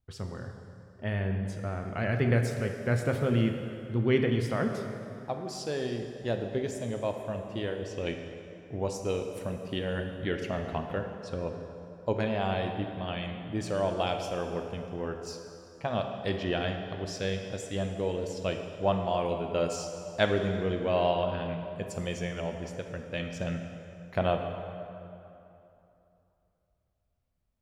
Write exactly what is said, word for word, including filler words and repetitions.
or somewhere. And um, I, I think that's like that's definitely the way that you start. I would say, yeah, the biggest thing about Frontier is like, what's the frontier you're trying to conquer? So OpenAI, DeepMind, these are all labs that are working towards kind of A G I, I would say, as the end goal is like one model that does everything really well and it's amazing and all these different things, and kind of